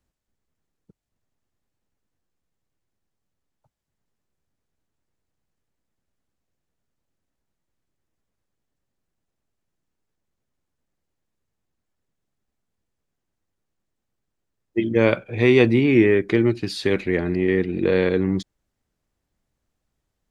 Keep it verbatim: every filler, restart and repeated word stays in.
هي هي دي كلمة السر يعني ال- المس...